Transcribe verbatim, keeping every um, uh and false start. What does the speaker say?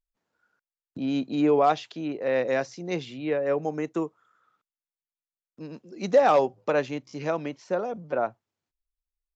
E, e eu acho que é, é a sinergia, é o momento ideal para a gente realmente celebrar.